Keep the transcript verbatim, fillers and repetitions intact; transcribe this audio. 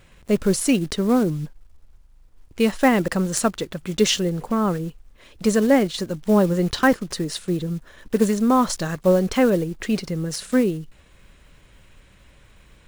They proceed to Rome. The affair becomes the subject of judicial inquiry. It is alleged that the boy was entitled to his freedom because his master had voluntarily treated him as free.